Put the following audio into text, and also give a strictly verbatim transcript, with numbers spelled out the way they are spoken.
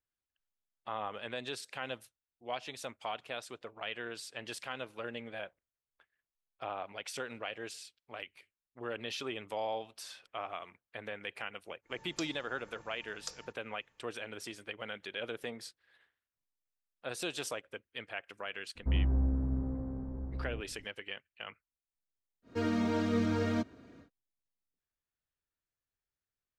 Um, and then just kind of watching some podcasts with the writers and just kind of learning that um, like certain writers like were initially involved, um, and then they kind of like like people you never heard of, their writers, but then like towards the end of the season they went and did other things. Uh, so it's just like the impact of writers can be incredibly significant. Yeah.